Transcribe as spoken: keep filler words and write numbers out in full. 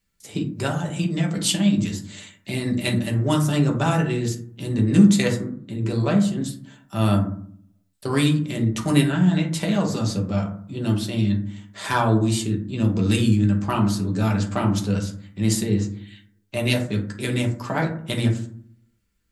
He God, he never changes. And and and one thing about it is in the New Testament, in Galatians uh, three and twenty-nine, it tells us about, you know what I'm saying, how we should, you know, believe in the promises of God has promised us. And it says, and if, if and if Christ and if